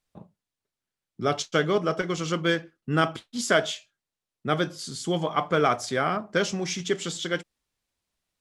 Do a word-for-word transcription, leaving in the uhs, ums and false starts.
Dlaczego? Dlatego, że żeby napisać nawet słowo apelacja, też musicie przestrzegać